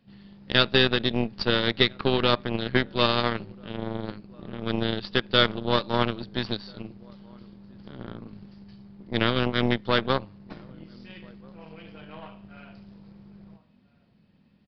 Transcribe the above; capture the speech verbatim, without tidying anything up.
out there. They didn't uh, get caught up in the hoopla, and uh, you know, when they stepped over the white line, it was business. And um, you know, and, and we played well.